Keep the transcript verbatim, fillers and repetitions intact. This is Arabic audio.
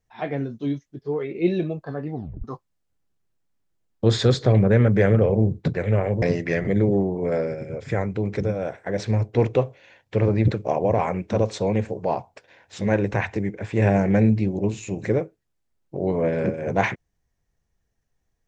حاجه للضيوف بتوعي، ايه اللي ممكن اجيبه من ده؟ بص يا اسطى، هما دايما بيعملوا عروض بيعملوا عروض يعني بيعملوا آه، في عندهم كده حاجه اسمها التورته. التورته دي بتبقى عباره عن ثلاث صواني فوق بعض. الصينيه اللي تحت بيبقى فيها مندي ورز وكده ولحم.